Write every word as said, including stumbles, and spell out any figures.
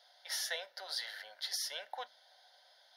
e vinte e cinco